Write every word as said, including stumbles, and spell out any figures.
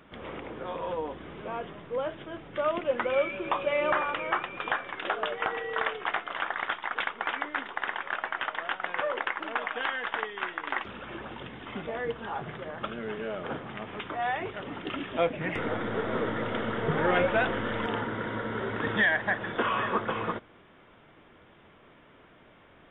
Oh. God bless this boat and those who sail on her. Very hot, sir. There we go. Okay. Okay. Everyone set? Yeah.